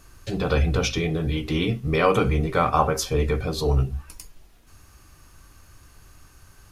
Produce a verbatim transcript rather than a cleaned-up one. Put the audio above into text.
der dahinterstehenden Idee mehr oder weniger arbeitsfähige Personen.